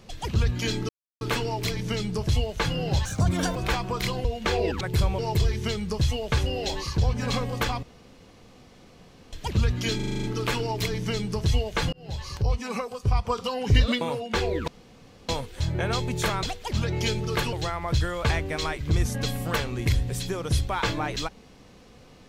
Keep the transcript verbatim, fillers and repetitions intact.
Licking the door, waving the four four. All you heard was Papa no more. Like come on, waving the four four. All you heard was Papa. Licking the door, waving the four four. All you heard was Papa don't hit me no more. Uh, and I'll be trying to licking the door around my girl acting like Mister Friendly. It's still the spotlight like